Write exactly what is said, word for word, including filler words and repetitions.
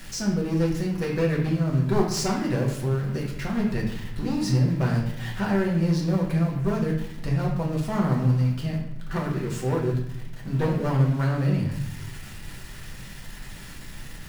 somebody they think they better be on the good side of, for they've tried to please him by hiring his no-account brother to help on the farm when they can't hardly afford it and don't want him around anyhow.